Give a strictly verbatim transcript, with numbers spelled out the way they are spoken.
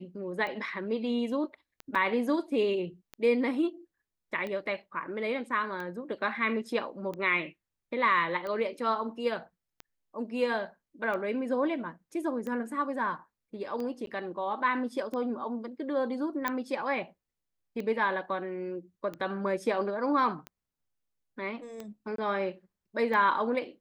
ngủ dậy bà mới đi rút. Bà đi rút thì đến đấy chả hiểu tài khoản bên đấy làm sao mà rút được có hai mươi triệu một ngày. Thế là lại gọi điện cho ông kia. Ông kia bắt đầu đấy mới rối lên mà chết rồi, giờ làm sao bây giờ? Thì ông ấy chỉ cần có ba mươi triệu thôi, nhưng mà ông vẫn cứ đưa đi rút năm mươi triệu ấy. Thì bây giờ là còn còn tầm mười triệu nữa đúng không? Đấy. Ừ. Xong rồi bây giờ ông lại